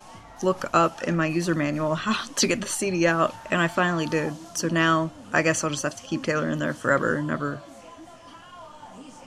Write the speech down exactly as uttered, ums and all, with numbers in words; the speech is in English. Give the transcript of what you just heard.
look up in my user manual how to get the C D out, and I finally did. So now I guess I'll just have to keep Taylor in there forever and never